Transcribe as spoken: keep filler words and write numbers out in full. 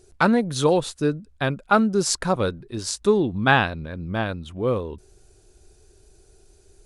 Unexhausted and undiscovered is still man and man's world.